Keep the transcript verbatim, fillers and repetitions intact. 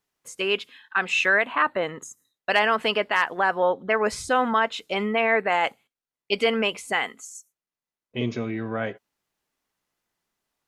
stage. I'm sure it happens, but I don't think at that level. There was so much in there that it didn't make sense. Angel, you're right.